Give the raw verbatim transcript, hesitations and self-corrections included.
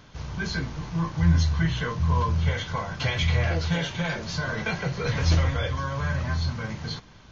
Listen, we're, we're in this quiz show called Cash Car. Cash Cab. Cash Cab, sorry. That's all right. We're allowed to have somebody, because